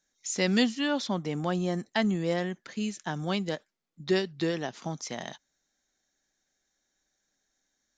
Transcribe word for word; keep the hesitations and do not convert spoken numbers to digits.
Ces mesures sont des moyennes annuelles prises à moins de de de la frontière.